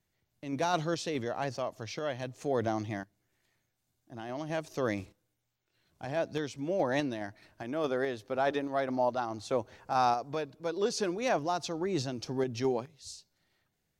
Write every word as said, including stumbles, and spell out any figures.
In God, her Savior, I thought for sure I had four down here. And I only have three. I had, there's more in there. I know there is, but I didn't write them all down. So, uh, but, but listen, we have lots of reason to rejoice.